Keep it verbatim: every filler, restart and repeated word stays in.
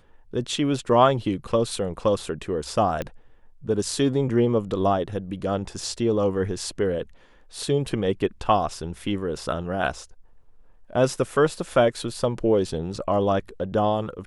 that she was drawing Hugh closer and closer to her side, that a soothing dream of delight had begun to steal over his spirit, soon to make it toss in feverish unrest. As the first effects of some poisons are like a dawn of